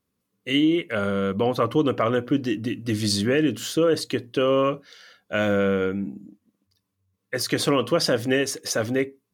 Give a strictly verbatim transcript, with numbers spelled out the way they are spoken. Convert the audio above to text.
Et, euh, bon, tantôt, on a parlé un peu des, des, des visuels et tout ça. Est-ce que tu as... Euh, est-ce que, selon toi, ça venait, ça venait